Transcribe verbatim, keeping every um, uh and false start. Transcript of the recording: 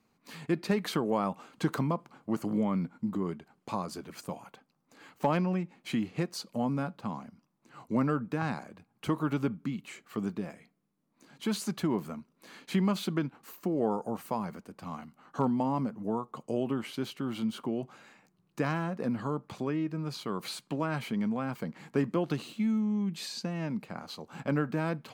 It takes her a while to come up with one good, positive thought. Finally, she hits on that time when her dad took her to the beach for the day. Just the two of them. She must have been four or five at the time. Her mom at work, older sisters in school. Dad and her played in the surf, splashing and laughing. They built a huge sand castle, and her dad